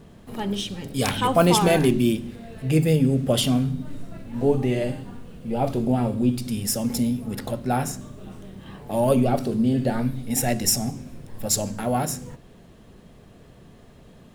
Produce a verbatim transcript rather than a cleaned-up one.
Punishment. Yeah, How the punishment far? may be giving you portion. Go there. You have to go and weed the something with cutlass, or you have to kneel down inside the sun for some hours.